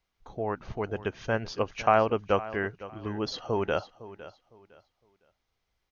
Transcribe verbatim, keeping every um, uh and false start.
Court for the defense of child abductor Louis Hoda.